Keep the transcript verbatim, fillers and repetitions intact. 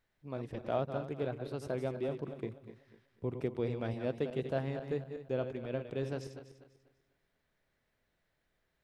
manifestar bastante que las cosas salgan bien porque, porque pues imagínate que esta gente de la primera empresa